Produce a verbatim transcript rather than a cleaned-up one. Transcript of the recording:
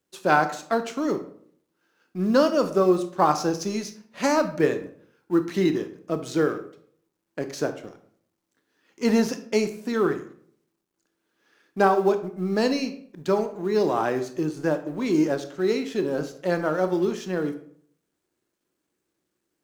facts are true. None of those processes have been repeated, observed, et cetera. It is a theory. Now, what many don't realize is that we, as creationists and our evolutionary